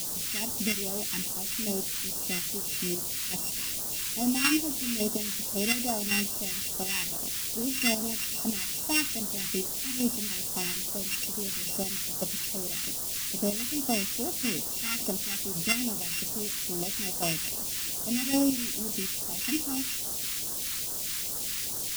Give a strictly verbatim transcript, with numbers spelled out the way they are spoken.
short video on how to make excessive smooth texture. My mom has been making potato donuts since forever. These donuts come out soft and fluffy every single time thanks to the addition of the potato. If you're looking for a foolproof, soft and fluffy donut recipe, look no further. Whenever you eat these puff and puff,